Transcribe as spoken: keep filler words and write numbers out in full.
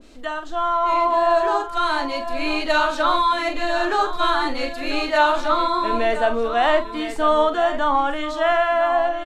d'argent, et de l'autre un étui d'argent, et de l'autre un étui d'argent. Mes amourettes qui sont dedans légères.